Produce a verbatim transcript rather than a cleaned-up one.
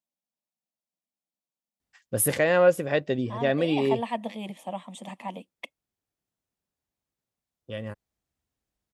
بس خلينا بس في الحتة دي، على هتعملي إيه إيه؟ هاخلّي حد غيري بصراحة مش هاضحك عليك. يعني